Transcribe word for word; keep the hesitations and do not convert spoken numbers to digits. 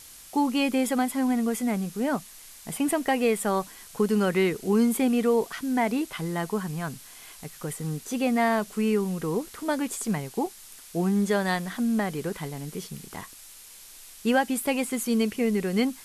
고기에 대해서만 사용하는 것은 아니고요. 생선가게에서 고등어를 온세미로 한 마리 달라고 하면 그것은 찌개나 구이용으로 토막을 치지 말고 온전한 한 마리로 달라는 뜻입니다. 이와 비슷하게 쓸 수 있는 표현으로는